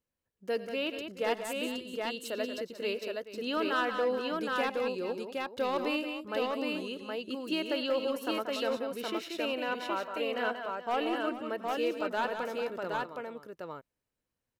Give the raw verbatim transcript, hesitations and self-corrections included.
The great गैट्स्बी इति चलच्चित्रे Leonardo DiCaprio टोबे Maguire इत्येतयोः समक्षं विशिष्टेन पात्रेण हालीवुड् मध्ये पदार्पणं कृतवान्।